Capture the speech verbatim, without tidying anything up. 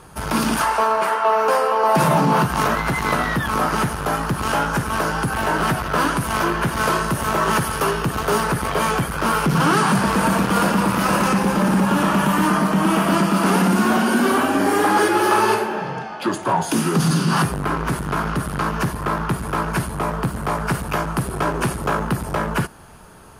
Just bounce to this.